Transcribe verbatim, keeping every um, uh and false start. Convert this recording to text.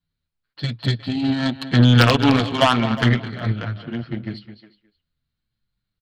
ت ت ت العضو المسؤول عن إنتاج ال الأنسولين في الجسم.